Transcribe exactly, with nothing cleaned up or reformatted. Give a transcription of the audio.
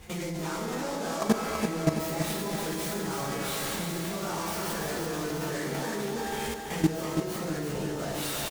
and endowment of wealth and an insatiable thirst for knowledge, and until the office of everyone is very valuable, and the focus on